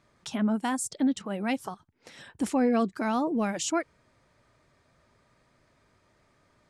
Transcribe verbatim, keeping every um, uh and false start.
camo vest, and a toy rifle. The four-year-old girl wore a short